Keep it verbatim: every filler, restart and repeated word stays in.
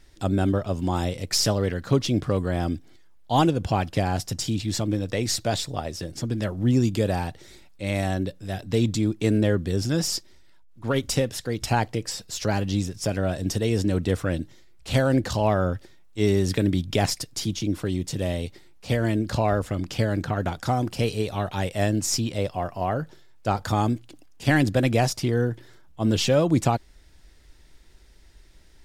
a member of my accelerator coaching program onto the podcast to teach you something that they specialize in, something they're really good at and that they do in their business. Great tips, great tactics, strategies, et cetera. And today is no different. Karen Carr is going to be guest teaching for you today. Karen Carr from Karen Carr dot com, K A R I N C A R R dot com. Karen's been a guest here on the show. We talked